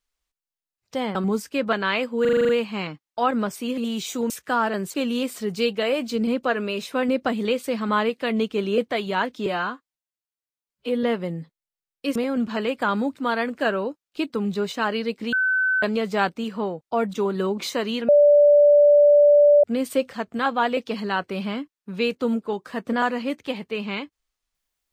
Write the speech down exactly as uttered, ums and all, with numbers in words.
तैमूज़ के बनाए हुए हैं और मसीह यीशु उस कारण के लिए सृजे गए जिन्हें परमेश्वर ने पहले से हमारे करने के लिए तैयार किया। इलेवन इसमें उन भले कामों का स्मरण करो कि तुम जो शारीरिक अन्य जाति हो और जो लोग शरीर में से खतना वाले कहलाते हैं वे तुमको खतना रहित कहते हैं।